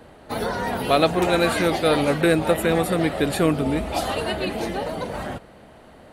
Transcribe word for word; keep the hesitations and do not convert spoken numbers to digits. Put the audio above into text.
బాలాపూర్ గణేష్ యొక్క లడ్డు ఎంత ఫేమస్ మీకు తెలిసే ఉంటుంది.